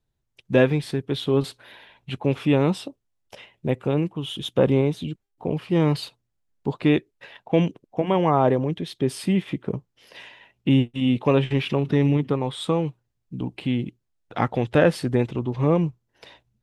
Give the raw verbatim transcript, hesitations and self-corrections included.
Devem ser pessoas de confiança, mecânicos experientes de confiança. Porque, como, como é uma área muito específica, e, e quando a gente não tem muita noção do que acontece dentro do ramo,